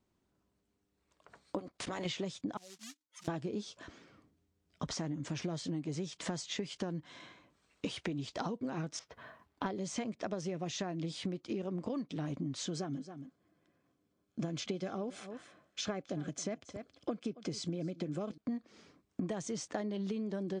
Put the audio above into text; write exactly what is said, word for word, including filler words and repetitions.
Und meine schlechten Augen, frage ich, ob seinem verschlossenen Gesicht fast schüchtern. Ich bin nicht Augenarzt, alles hängt aber sehr wahrscheinlich mit Ihrem Grundleiden zusammen. Dann steht er auf, schreibt ein Rezept und gibt es mir mit den Worten, das ist eine lindernde